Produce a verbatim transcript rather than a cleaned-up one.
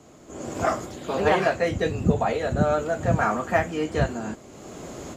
Con thấy là cái chân của Bảy là nó, nó cái màu nó khác với ở trên rồi.